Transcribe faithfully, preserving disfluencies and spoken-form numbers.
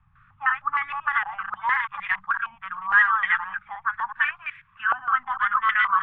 Hay una ley para regular el transporte interurbano de la provincia de Santa Fe que hoy cuenta con una norma